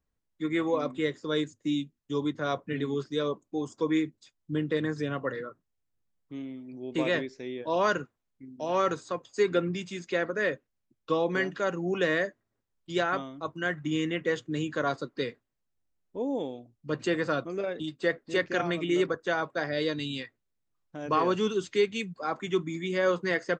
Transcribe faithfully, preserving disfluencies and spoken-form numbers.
क्योंकि वो आपकी एक्स वाइफ थी, जो भी था, आपने डिवोर्स लिया, आपको उसको भी मेंटेनेंस देना पड़ेगा। हम्म वो ठीक बात है भी सही है। और और सबसे गंदी चीज क्या है पता है, गवर्नमेंट का रूल है कि आप हाँ। अपना डीएनए टेस्ट नहीं करा सकते ओ बच्चे के साथ, मतलब चेक चेक करने के लिए ये बच्चा आपका है या नहीं है, बावजूद उसके कि आपकी जो बीवी है उसने एक्सेप्ट